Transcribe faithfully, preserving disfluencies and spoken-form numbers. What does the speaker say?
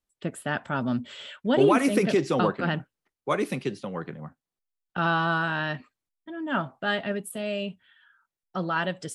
fix that problem. What well, do you why do you think, think kids don't oh, work anymore? Why do you think kids don't work anymore? Uh, I don't know, but I would say a lot of